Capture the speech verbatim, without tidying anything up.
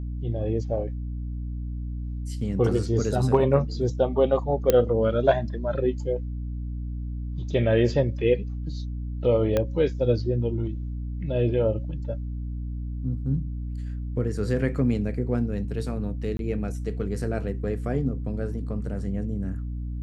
y nadie sabe. Sí, Porque entonces si por es eso tan se bueno, si es tan bueno como para robar a la gente más rica y que nadie se entere, pues todavía puede estar haciéndolo y nadie se va a dar cuenta. Ujú. Por eso se recomienda que cuando entres a un hotel y demás te cuelgues a la red Wi-Fi, no pongas ni contraseñas ni nada.